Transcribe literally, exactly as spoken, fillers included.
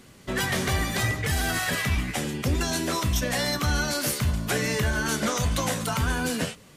Una noche más, verano total.